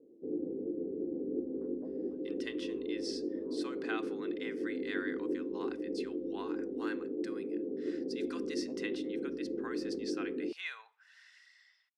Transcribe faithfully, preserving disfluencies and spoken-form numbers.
Intention is so powerful in every area of your life. It's your why. Why am I doing it? So you've got this intention, you've got this process, and you're starting to heal.